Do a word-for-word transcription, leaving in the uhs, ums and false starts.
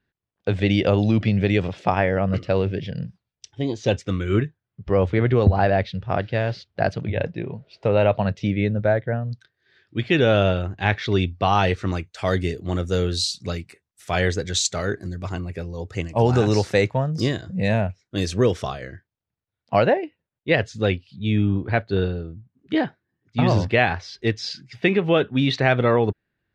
a video, a looping video of a fire on the television. I think it sets the mood. Bro, if we ever do a live action podcast, that's what we gotta do. Just throw that up on a T V in the background. We could uh actually buy from like Target one of those like fires that just start and they're behind like a little pane of glass. Oh, the little fake ones? Yeah. Yeah. I mean, it's real fire. Are they? Yeah, it's like you have to, yeah, it uses oh. gas. It's, think of what we used to have at our old